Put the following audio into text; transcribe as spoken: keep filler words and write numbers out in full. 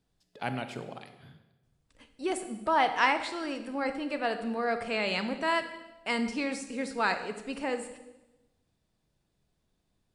I'm not sure why. Yes, but I actually, the more I think about it, the more okay I am with that. And here's here's why. It's because